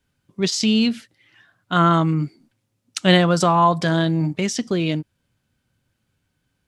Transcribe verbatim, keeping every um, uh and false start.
receive. Um, and it was all done basically in